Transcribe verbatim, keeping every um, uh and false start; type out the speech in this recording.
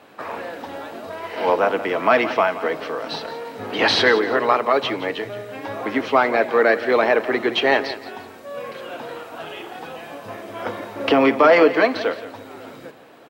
Well, that'd be a mighty fine break for us, sir. Yes, sir. We heard a lot about you, Major. With you flying that bird, I'd feel I had a pretty good chance. Can we buy you a drink, sir?